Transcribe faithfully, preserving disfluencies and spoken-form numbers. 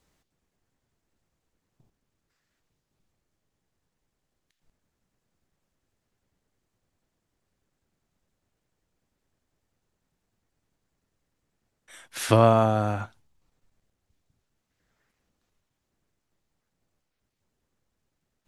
Fa.